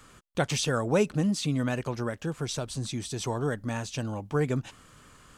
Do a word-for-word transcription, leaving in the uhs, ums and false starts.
Doctor Sarah Wakeman, Senior Medical Director for Substance Use Disorder at Mass General Brigham,